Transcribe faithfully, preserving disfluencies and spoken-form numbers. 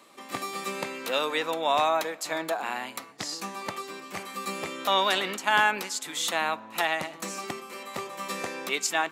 The river water turned to ice. Oh, well, in time this too shall pass. It's not